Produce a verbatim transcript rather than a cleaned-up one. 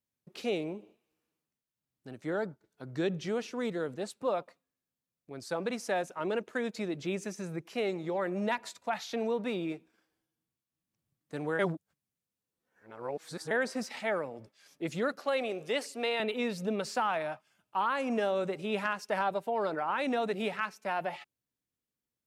king, and if you're a, a good Jewish reader of this book, when somebody says, I'm going to prove to you that Jesus is the king, your next question will be, then where, where's his herald? If you're claiming this man is the Messiah, I know that he has to have a forerunner. I know that he has to have a